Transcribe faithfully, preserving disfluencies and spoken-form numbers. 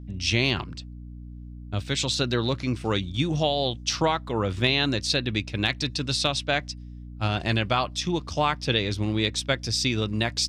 jammed. Officials said they're looking for a U-Haul truck or a van that's said to be connected to the suspect. Uh, and about two o'clock today is when we expect to see the next